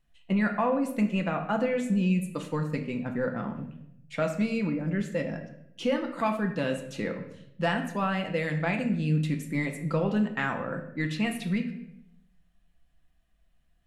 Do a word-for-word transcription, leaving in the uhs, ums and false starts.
And you're always thinking about others' needs before thinking of your own. Trust me, we understand. Kim Crawford does too. That's why they're inviting you to experience Golden Hour, your chance to reap